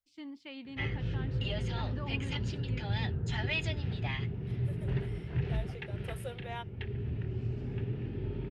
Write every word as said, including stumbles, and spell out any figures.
işin şeyliğini taşan şey. 이어서 백삼십 미터 앞 좌회전입니다. Gerçekten tasarım beğen.